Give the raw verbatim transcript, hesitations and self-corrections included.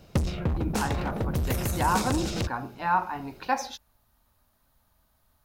Im Alter von sechs Jahren begann er eine klassische